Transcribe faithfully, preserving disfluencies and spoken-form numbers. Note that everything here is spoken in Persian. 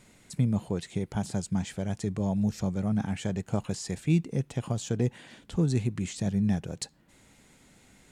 تصمیم خود که پس از مشورت با مشاوران ارشد کاخ سفید اتخاذ شده توضیح بیشتری نداد.